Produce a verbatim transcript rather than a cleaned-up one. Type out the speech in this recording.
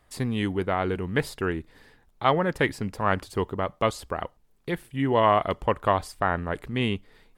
continue with our little mystery, I want to take some time to talk about Buzzsprout. If you are a podcast fan like me,